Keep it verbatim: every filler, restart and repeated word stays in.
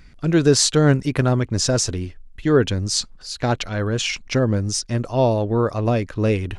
Under this stern economic necessity, Puritans, Scotch-Irish, Germans, and all were alike laid.